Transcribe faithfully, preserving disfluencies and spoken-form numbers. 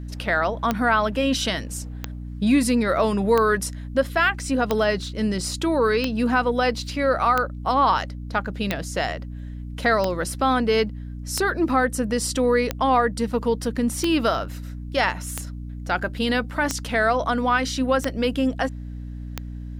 Carroll on her allegations. Using your own words, the facts you have alleged in this story you have alleged here are odd, Tacopino said. Carroll responded, certain parts of this story are difficult to conceive of. Yes. Tacopina pressed Carroll on why she wasn't making a